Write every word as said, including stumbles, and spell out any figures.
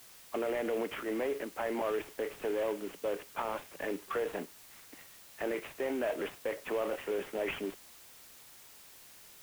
on the land on which we meet and pay my respects to the elders both past and present, and extend that respect to other First Nations